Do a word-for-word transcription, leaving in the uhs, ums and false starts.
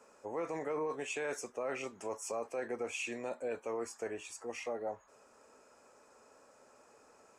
В этом году отмечается также двадцатая годовщина этого исторического шага.